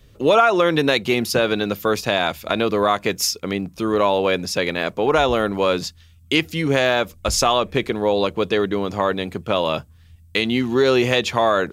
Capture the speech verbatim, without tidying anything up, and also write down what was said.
What I learned in that game seven in the first half, I know the Rockets, I mean, threw it all away in the second half, but what I learned was if you have a solid pick and roll like what they were doing with Harden and Capella, and you really hedge hard